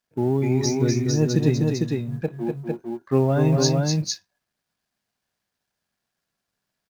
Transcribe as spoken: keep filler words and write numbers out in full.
Who is the university that provides